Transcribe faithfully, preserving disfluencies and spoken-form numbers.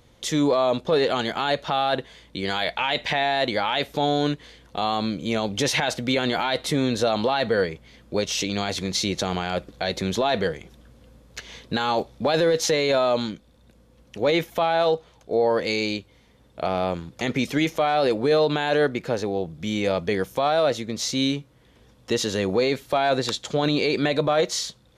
to um, put it on your iPod, you know, your iPad, your iPhone. Um, you know, just has to be on your iTunes um, library, which, you know, as you can see, it's on my iTunes library. Now, whether it's a um, WAV file or a um, M P three file, it will matter because it will be a bigger file. As you can see, this is a WAV file. This is twenty-eight megabytes.